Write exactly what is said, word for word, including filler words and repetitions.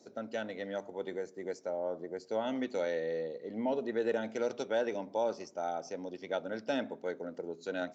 sono tanti anni che mi occupo di, questi, di, questo, di questo ambito e, e il modo di vedere anche l'ortopedica un po' si, sta, si è modificato nel tempo, poi con l'introduzione anche